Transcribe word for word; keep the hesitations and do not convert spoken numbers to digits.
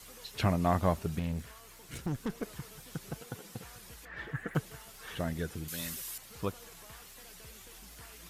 Just trying to knock off the beam. Try and get to the beam. Flick.